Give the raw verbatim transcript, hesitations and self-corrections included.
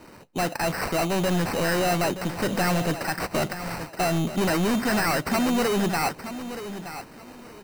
like, I struggled in this area, like, to sit down with a textbook and, you know, read Grammar. Tell me what it was about. Tell me what it was about.